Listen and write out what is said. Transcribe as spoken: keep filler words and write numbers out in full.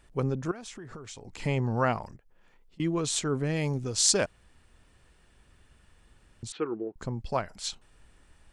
When the dress rehearsal came round, he was surveying the set with considerable compliance.